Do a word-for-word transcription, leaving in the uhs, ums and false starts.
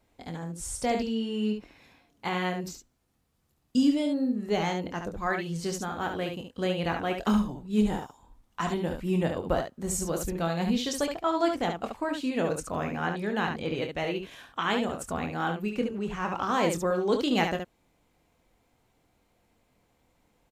and unsteady. And even then at the party, he's just not laying, laying it out like, oh, you know, I don't know if you know, but this is what's been going on. He's just like, oh, look at them. Of course you know what's going on. You're not an idiot, Betty. I know what's going on. We could, we have eyes. We're looking at them.